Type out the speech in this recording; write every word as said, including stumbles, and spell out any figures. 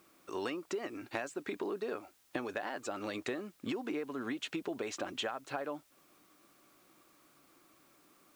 LinkedIn has the people who do. And with ads on LinkedIn, you'll be able to reach people based on job title,